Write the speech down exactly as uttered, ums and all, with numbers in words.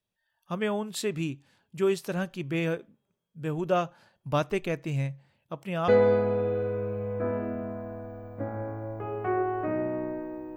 ہمیں ان سے بھی جو اس طرح کی بے بےہودہ باتیں کہتے ہیں اپنے آپ